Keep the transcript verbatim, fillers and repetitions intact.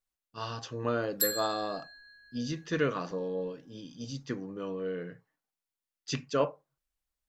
아, 정말 내가 이집트를 가서 이 이집트 문명을 직접